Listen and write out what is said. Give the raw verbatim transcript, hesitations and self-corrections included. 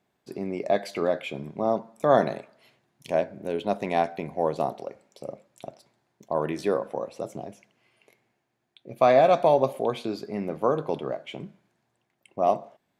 in the x direction, well, there aren't any. Okay, there's nothing acting horizontally, so that's already zero for us. That's nice. If I add up all the forces in the vertical direction, well,